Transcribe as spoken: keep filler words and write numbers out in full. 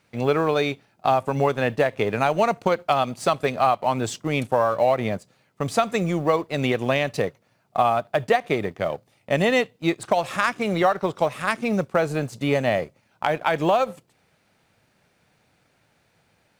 literally uh, for more than a decade. And I want to put um, something up on the screen for our audience from something you wrote in The Atlantic uh, a decade ago. And in it, it's called Hacking, the article is called Hacking the President's D N A. I'd, I'd love